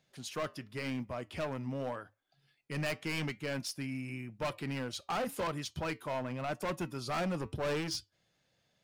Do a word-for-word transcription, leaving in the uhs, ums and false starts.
constructed game by Kellen Moore in that game against the Buccaneers. I thought his play calling and I thought the design of the plays